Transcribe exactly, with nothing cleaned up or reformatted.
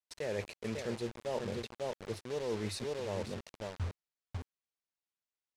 static in terms of development, with little recent development.